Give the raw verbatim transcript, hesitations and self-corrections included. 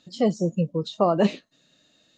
确实挺不错的。